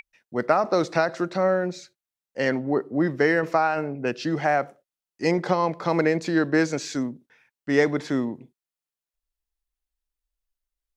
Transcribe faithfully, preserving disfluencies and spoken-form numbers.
Without those tax returns, and we're, we're verifying that you have income coming into your business to be able to